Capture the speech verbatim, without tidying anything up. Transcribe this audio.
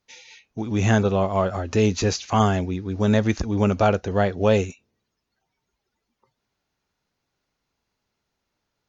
we, we handled our, our, our day just fine. We we went everything we went about it the right way.